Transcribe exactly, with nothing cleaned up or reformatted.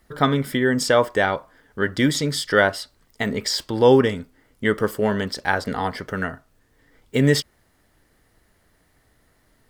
overcoming fear and self-doubt, reducing stress, and exploding your performance as an entrepreneur. In this